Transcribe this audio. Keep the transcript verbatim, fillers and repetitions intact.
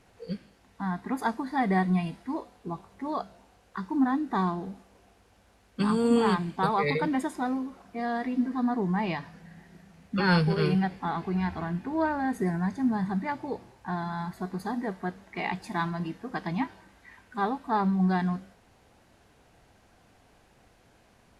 Uh, terus aku sadarnya itu waktu aku merantau. Nah, aku Hmm, merantau, oke. aku kan biasa selalu ya, rindu sama rumah ya. Nah, aku Mhm. ingat uh, aku ingat orang tua lah segala macam lah. Sampai aku uh, suatu saat dapat kayak ceramah gitu katanya kalau kamu nggak nut